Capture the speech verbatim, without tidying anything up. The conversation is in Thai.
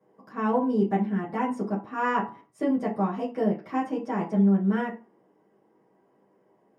เขามีปัญหาด้านสุขภาพซึ่งจะก่อให้เกิดค่าใช้จ่ายจำนวนมาก